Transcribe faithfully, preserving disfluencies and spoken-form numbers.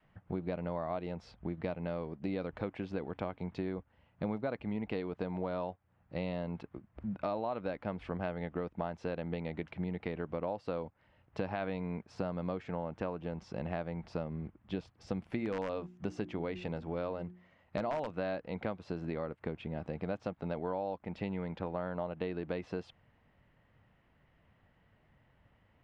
We've got to know our audience. We've got to know the other coaches that we're talking to, and we've got to communicate with them well. And a lot of that comes from having a growth mindset and being a good communicator, but also to having some emotional intelligence and having some just some feel of the situation as well. And and all of that encompasses the art of coaching, I think. And that's something that we're all continuing to learn on a daily basis.